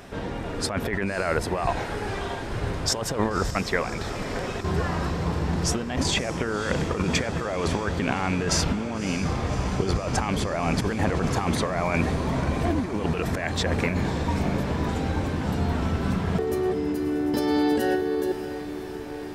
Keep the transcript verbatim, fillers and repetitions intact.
So I'm figuring that out as well. So let's head over to Frontierland. So the next chapter, or the chapter I was working on this morning, was about Tom Sawyer Island. So we're gonna head over to Tom Sawyer Island and do a little bit of fact checking.